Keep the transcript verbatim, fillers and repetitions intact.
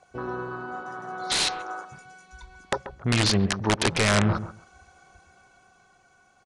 I'm using wood again.